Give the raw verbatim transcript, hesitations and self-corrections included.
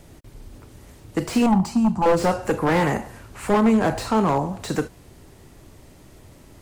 The T N T blows up the granite, forming a tunnel to the